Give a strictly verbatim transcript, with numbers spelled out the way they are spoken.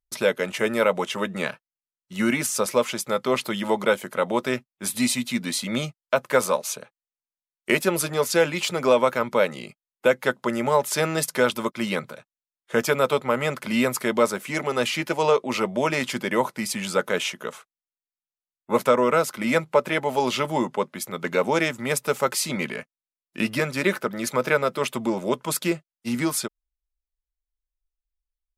после окончания рабочего дня. Юрист, сославшись на то, что его график работы с десяти до семи, отказался. Этим занялся лично глава компании, так как понимал ценность каждого клиента, хотя на тот момент клиентская база фирмы насчитывала уже более четырёх тысяч заказчиков. Во второй раз клиент потребовал живую подпись на договоре вместо факсимиле, и гендиректор, несмотря на то, что был в отпуске, явился